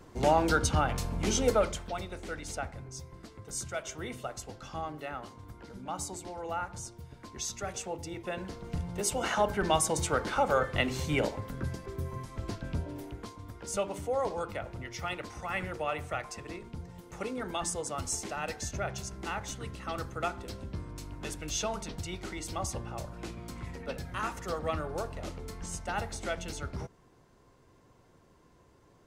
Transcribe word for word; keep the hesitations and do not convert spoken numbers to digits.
Longer time, usually about twenty to thirty seconds. The stretch reflex will calm down. Your muscles will relax, your stretch will deepen. This will help your muscles to recover and heal. So before a workout, when you're trying to prime your body for activity, putting your muscles on static stretch is actually counterproductive. It's been shown to decrease muscle power. But after a run or workout, static stretches are great.